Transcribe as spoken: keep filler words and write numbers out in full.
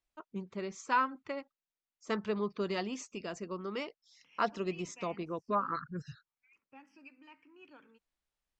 interessante, sempre molto realistica, secondo me, altro che Sì, distopico. penso, Qua penso che Black Mirror mi